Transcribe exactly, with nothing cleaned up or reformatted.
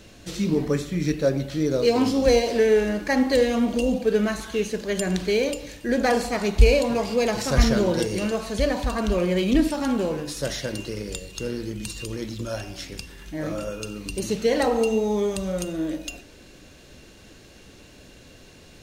Si, bon, pas du j'étais habitué là. Et on jouait, le, quand un groupe de masqués se présentait, le bal s'arrêtait, on leur jouait la farandole. Et on leur faisait la farandole. Il y avait une farandole. Ça chantait, tu vois, les bistrots, les dimanches. Ah, euh, oui. Et c'était là où... Euh,